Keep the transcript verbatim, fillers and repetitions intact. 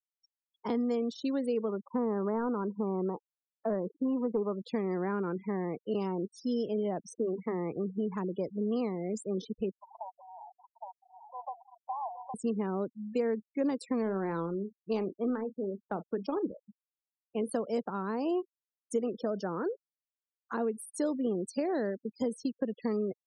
And then she was able to turn around on him, or he was able to turn around on her, and he ended up seeing her, and he had to get veneers, and she paid for it. You know, they're going to turn it around, and in my case, that's what John did. And so if I didn't kill John, I would still be in terror because he could have turned